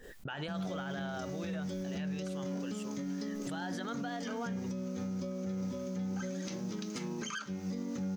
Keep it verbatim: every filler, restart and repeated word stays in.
بعديها ادخل على ابويا الاقيها بيسمع ام كلثوم. فزمان بقى اللي هو